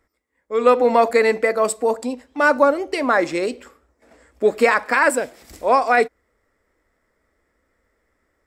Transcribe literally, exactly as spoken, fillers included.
O lobo mau querendo pegar os porquinhos, mas agora não tem mais jeito. Porque a casa, ó, ó,